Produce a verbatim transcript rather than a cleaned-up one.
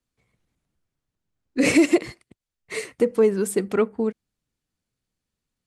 Depois você procura.